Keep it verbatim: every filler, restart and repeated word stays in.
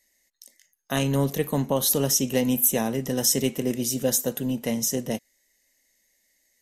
Ha inoltre composto la sigla iniziale della serie televisiva statunitense Dexter.